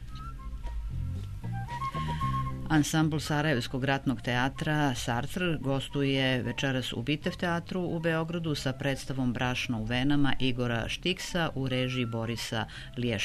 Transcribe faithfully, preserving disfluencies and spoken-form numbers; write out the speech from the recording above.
Ansambl Sarajevskog ratnog teatra Sartr gostuje večeras u Bitev teatru u Beogradu sa predstavom Brašno u venama Igora Štiksa u režiji Borisa Liješa.